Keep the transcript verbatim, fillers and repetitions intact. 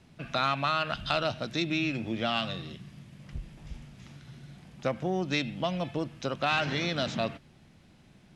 तामान अरहति वीर भुजांग जी तपो दिव्यंग पुत्र का जीन सत